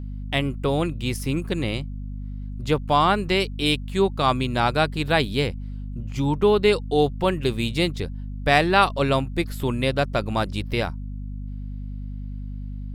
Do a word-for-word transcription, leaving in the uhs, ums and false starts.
Anton Geesink ने Japan दे एकियो Kaminaga गी र्हाइयै judo दे open division च पैह्‌ला ओलंपिक सुन्ने दा तगमा जित्तेआ।